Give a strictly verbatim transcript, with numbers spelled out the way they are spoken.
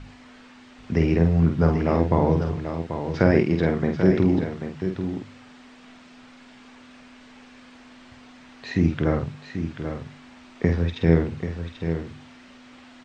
de ir a un, de un lado para otro, un lado para otro, o sea, y realmente, o sea, tú, y realmente tú, sí, claro, sí, claro, eso es chévere, eso es chévere.